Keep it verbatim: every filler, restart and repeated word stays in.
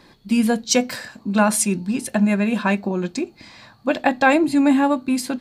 These are Czech glass seed beads and they are very high quality. But at times you may have a piece or